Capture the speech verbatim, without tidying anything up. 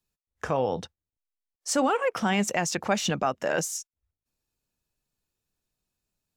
cold. So one of my clients asked a question about this.